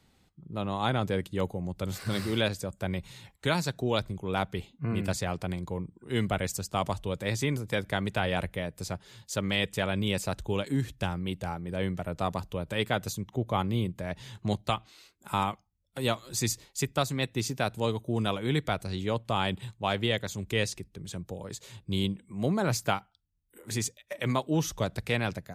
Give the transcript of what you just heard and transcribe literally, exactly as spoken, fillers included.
No, no aina on tietenkin joku, mutta niin yleisesti ottaen, niin kyllähän sä kuulet niin kuin läpi, mm. mitä sieltä niin kuin ympäristössä tapahtuu. Että eihän siinä tietenkään mitään järkeä, että sä, sä meet siellä niin, että sä et kuule yhtään mitään, mitä ympärillä tapahtuu. Että eikä tässä nyt kukaan niin tee, mutta... Äh, ja siis sitten taas miettii sitä, että voiko kuunnella ylipäätään jotain vai viekö sun keskittymisen pois, niin mun mielestä, siis en mä usko, että keneltäkään